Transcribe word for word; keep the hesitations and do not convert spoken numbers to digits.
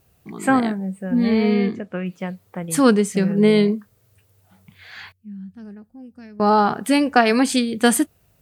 もんね。そうなんですよね。うん、ちょっと浮いちゃったり。そうですよね。いやだから今回は、前回もし挫折